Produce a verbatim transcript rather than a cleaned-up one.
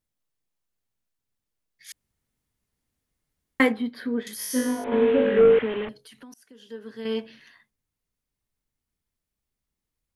Pas du tout, justement au niveau de l'hôtel, tu penses que je devrais